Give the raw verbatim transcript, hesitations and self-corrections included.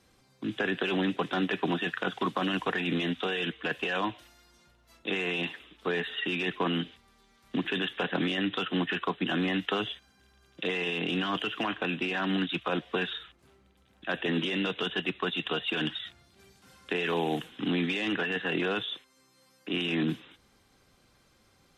un territorio muy importante como es el casco urbano, el corregimiento del Plateado, eh, pues sigue con muchos desplazamientos, con muchos confinamientos, eh, y nosotros como alcaldía municipal pues atendiendo a todo ese tipo de situaciones. Pero muy bien, gracias a Dios, y